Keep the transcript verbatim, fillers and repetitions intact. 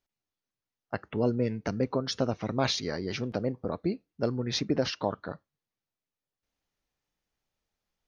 Actualment també consta de farmàcia i ajuntament propi del municipi d'Escorca.